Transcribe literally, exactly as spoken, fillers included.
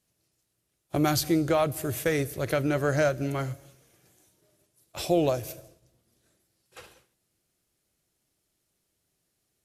I'm asking God for faith like I've never had in my whole life.